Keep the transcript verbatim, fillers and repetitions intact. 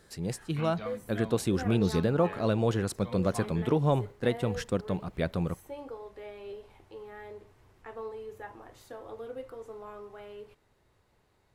si nestihla, takže to si už mínus jeden rok, ale môžeš aspoň v tom dvadsiatom druhom, treťom, štvrtom a piatom roku.